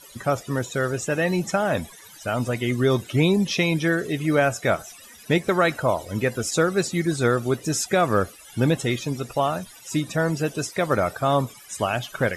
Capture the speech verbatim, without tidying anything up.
customer service at any time. Sounds like a real game changer if you ask us. Make the right call and get the service you deserve with Discover. Limitations apply. See terms at discover.com slash credit.